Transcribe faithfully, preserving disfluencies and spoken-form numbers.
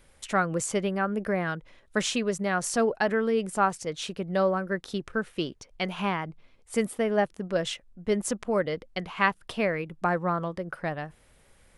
Armstrong was sitting on the ground, for she was now so utterly exhausted she could no longer keep her feet, and had, since they left the bush, been supported and half carried by Ronald and Kreta.